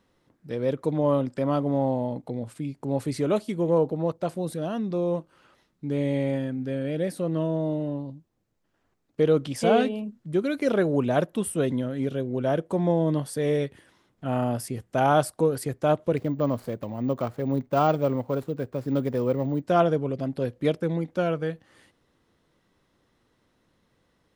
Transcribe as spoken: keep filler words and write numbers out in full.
de ver cómo el tema como, como, fi- como fisiológico, cómo, cómo está funcionando, de, de ver eso, no. Pero quizá Sí, yo creo que regular tu sueño y regular como, no sé, ah, si estás, co- si estás, por ejemplo, no sé, tomando café muy tarde, a lo mejor eso te está haciendo que te duermas muy tarde, por lo tanto despiertes muy tarde.